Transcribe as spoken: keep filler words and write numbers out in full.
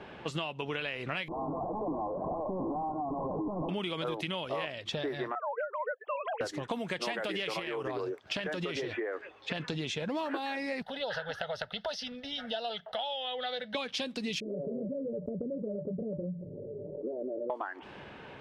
lo snob pure lei, non è che muri come tutti noi, eh, cioè, sì, sì, ma... comunque centodieci euro, centodieci euro, no, ma è curiosa questa cosa qui, poi si indigna l'alcol, una vergogna, centodieci euro. No, mangi.